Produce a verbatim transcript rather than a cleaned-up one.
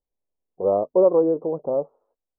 Hola, hola Roger, ¿cómo estás?